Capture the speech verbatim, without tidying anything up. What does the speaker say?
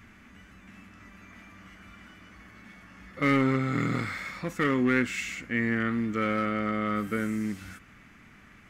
Uh, I'll throw a wish, and uh, then